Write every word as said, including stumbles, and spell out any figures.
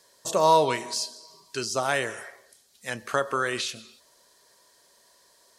Almost always desire and preparation.